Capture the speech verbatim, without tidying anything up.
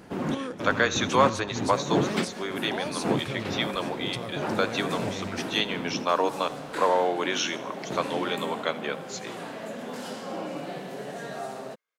Такая ситуация не способствует своевременному, эффективному и результативному соблюдению международно-правового режима, установленного Конвенцией.